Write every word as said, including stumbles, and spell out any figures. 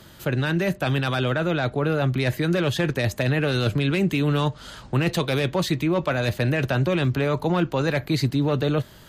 Fernández también ha valorado el acuerdo de ampliación de los ERTE hasta enero de dos mil veintiuno, un hecho que ve positivo para defender tanto el empleo como el poder adquisitivo de los